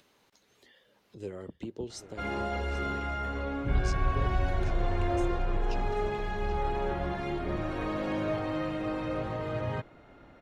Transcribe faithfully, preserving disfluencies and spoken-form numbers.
There are people standing by the lake, as if ready to throw against the merchant.